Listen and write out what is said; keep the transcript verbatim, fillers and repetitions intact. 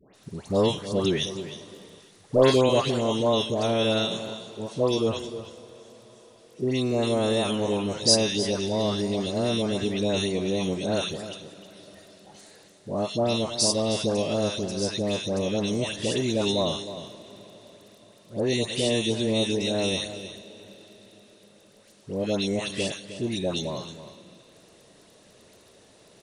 قوله رحمه الله تعالى: وقوله: إنما يعمر مساجد الله من آمن بالله واليوم الآخر وأقام الصلاة وآتى الزكاة ولم يخش إلا الله. أين الشاهد في هذه الآية؟ ولم يخش إلا الله.